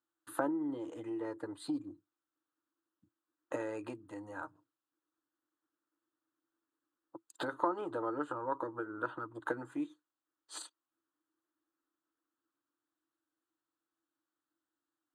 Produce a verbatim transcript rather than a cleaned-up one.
الفن التمثيلي آه جدا يعني. تقني ده ملوش علاقة باللي احنا بنتكلم فيه.